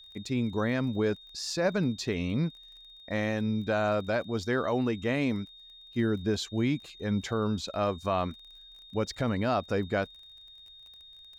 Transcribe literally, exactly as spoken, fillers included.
eighteen, Graham with seventeen, and uh, that was their only game here this week in terms of um, what's coming up. They've got